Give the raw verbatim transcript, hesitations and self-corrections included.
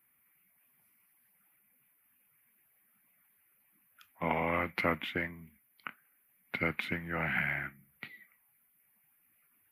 or touching, touching your hand.